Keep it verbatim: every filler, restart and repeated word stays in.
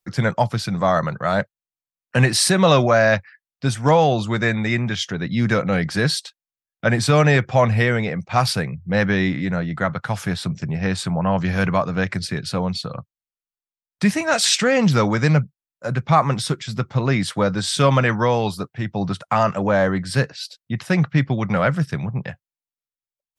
in an office environment, right? And it's similar where there's roles within the industry that you don't know exist. And it's only upon hearing it in passing, maybe, you know, you grab a coffee or something, you hear someone, oh, have you heard about the vacancy at so-and-so? Do you think that's strange, though, within a, a department such as the police, where there's so many roles that people just aren't aware exist? You'd think people would know everything, wouldn't you?